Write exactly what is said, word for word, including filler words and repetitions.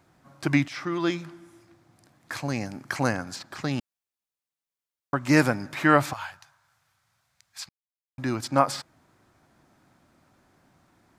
to be truly clean, cleansed, clean, forgiven, purified. It's not do. It's not.